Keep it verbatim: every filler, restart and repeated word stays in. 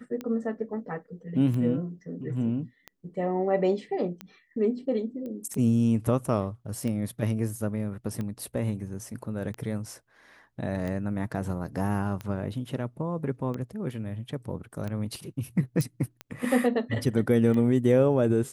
fui começar a ter contato com televisão, Uhum, tudo assim. uhum. Então é bem diferente, bem diferente mesmo. Sim, total. Assim, os perrengues também, eu passei muitos perrengues, assim, quando eu era criança. É, na minha casa alagava, a gente era pobre, pobre até hoje, né? A gente é pobre, claramente. A gente não ganhou no milhão, mas assim,